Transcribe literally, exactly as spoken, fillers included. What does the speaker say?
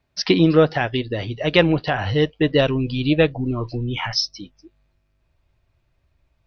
که این را تغییر دهید اگر متعهد به درونگیری و گوناگونی هستید.